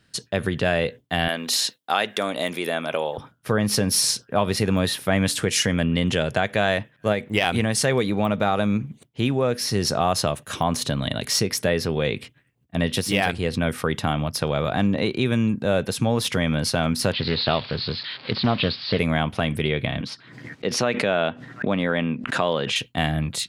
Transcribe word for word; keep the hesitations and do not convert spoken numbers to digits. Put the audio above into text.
every day, and I don't envy them at all. For instance, obviously the most famous Twitch streamer, Ninja, that guy, like, yeah. you know, say what you want about him, he works his ass off constantly, like six days a week, and it just seems yeah. like he has no free time whatsoever. And even uh, the smaller streamers, um, such as yourself, this is, it's not just sitting around playing video games. It's like uh, when you're in college and